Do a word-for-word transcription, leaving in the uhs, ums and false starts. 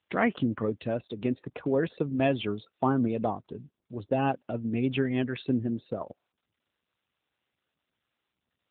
striking protest against the coercive measures finally adopted was that of Major Anderson himself.